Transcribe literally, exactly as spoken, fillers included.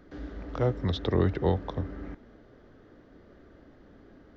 как настроить окко